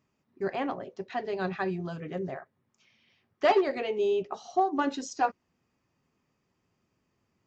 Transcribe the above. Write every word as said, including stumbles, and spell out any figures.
your Annaly, depending on how you load it in there. Then you're going to need a whole bunch of stuff